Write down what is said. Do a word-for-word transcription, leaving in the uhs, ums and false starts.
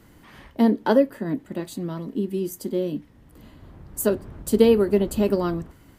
and other current production model E Vs today. So today we're going to tag along with